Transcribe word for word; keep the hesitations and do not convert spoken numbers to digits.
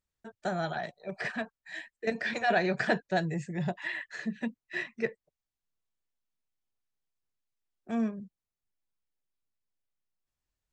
ったならよか、正解ならよかったんですが。げうん。